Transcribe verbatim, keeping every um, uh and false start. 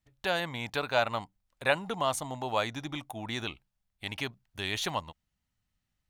തെറ്റായ മീറ്റർ കാരണം രണ്ട് മാസം മുമ്പ് വൈദ്യുതി ബിൽ കൂടിയതിൽ എനിക്ക് ദേഷ്യം വന്നു.